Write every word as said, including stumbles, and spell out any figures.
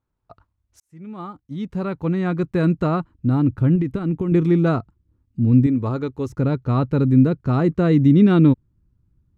Cinema ಈ ಥರ ಕೊನೆಯಾಗುತ್ತೆ ಅಂತ ನಾನ್ ಖಂಡಿತ ಅನ್ಕೊಂಡಿರ್ಲಿಲ್ಲ. ಮುಂದಿನ್ ಭಾಗಕ್ಕೋಸ್ಕರ ಕಾತರದಿಂದ ಕಾಯ್ತಾ ಇದ್ದೀನಿ ನಾನು.